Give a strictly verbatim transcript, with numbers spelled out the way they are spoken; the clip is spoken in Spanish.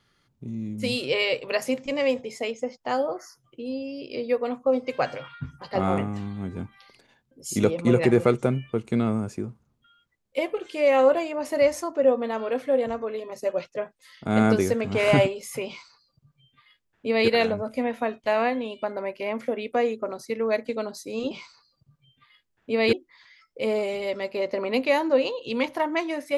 Y, Sí, eh, Brasil tiene veintiséis estados y eh, yo conozco veinticuatro hasta el momento. ah, ya. ¿Y los, Sí, es y muy los que te grande. faltan? ¿Por qué no has ido? Es porque ahora iba a hacer eso, pero me enamoró Florianópolis y me secuestró. Ah, te Entonces me quedé ahí, sí. Iba a Qué ir a los bacán. dos que me faltaban y cuando me quedé en Floripa y conocí el lugar que conocí, iba a ir, eh, me quedé, terminé quedando ahí y mes tras mes yo decía,